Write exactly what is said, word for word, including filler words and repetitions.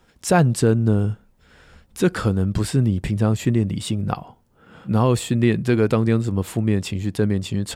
战争呢，这可能不是你平常训练理性脑，然后训练这个当中什么负面情绪、正面情绪、